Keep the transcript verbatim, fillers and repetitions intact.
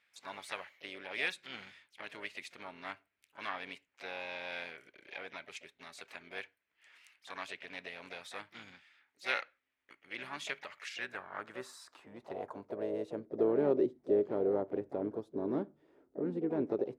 som han også har vært i juli-august, mm. som er de to viktigste månedene. Og nå er vi midt, jeg vet nær på slutten av september, så han har sikkert en idé om det også. Mm. Så vil han kjøpt aksjer i dag hvis Q tre kommer til å bli kjempedårlig, og det ikke klarer å være på rett vei med kostnadene? Da vil han sikkert vente til